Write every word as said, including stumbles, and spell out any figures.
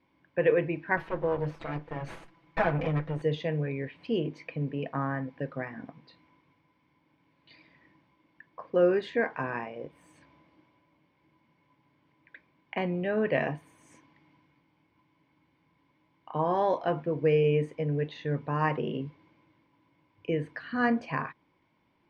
but it would be preferable to start this um, in a position where your feet can be on the ground. Close your eyes and notice all of the ways in which your body is contact